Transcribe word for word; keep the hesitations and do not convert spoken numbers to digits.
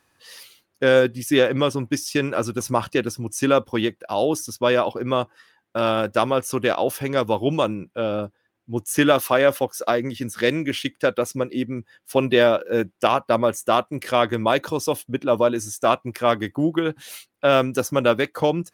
äh, die sie ja immer so ein bisschen, also das macht ja das Mozilla-Projekt aus. Das war ja auch immer äh, damals so der Aufhänger, warum man äh, Mozilla Firefox eigentlich ins Rennen geschickt hat, dass man eben von der äh, Dat- damals Datenkrake Microsoft, mittlerweile ist es Datenkrake Google, ähm, dass man da wegkommt